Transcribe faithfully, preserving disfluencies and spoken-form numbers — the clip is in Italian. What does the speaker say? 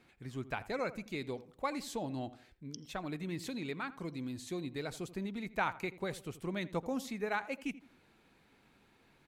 risultati. Allora ti chiedo, quali sono, diciamo, le dimensioni, le macro dimensioni della sostenibilità che questo strumento considera e chi